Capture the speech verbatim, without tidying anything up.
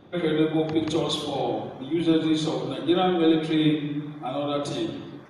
Available pictures for the usages of Nigerian military and other teams.